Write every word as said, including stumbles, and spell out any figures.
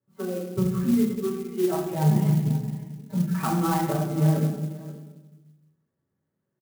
be befriedet würde ich sie auch gerne hätten. Und kann meinen, dass wir